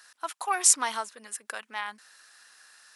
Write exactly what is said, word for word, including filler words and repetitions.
Of course my husband is a good man.